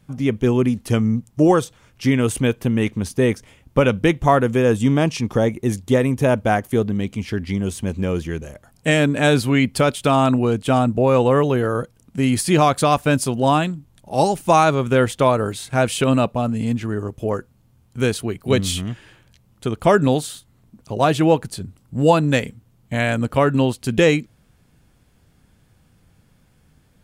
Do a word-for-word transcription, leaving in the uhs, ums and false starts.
the ability to force Geno Smith to make mistakes. But a big part of it, as you mentioned, Craig, is getting to that backfield and making sure Geno Smith knows you're there. And as we touched on with John Boyle earlier, the Seahawks offensive line, all five of their starters have shown up on the injury report this week, which mm-hmm. to the Cardinals, Elijah Wilkinson, one name. And the Cardinals to date